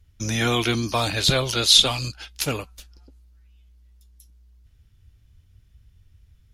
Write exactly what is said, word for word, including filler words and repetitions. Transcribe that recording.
The earldom by his eldest son Philip.